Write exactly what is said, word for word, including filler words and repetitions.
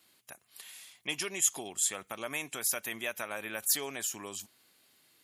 Nei giorni scorsi al Parlamento è stata inviata la relazione sullo svolgimento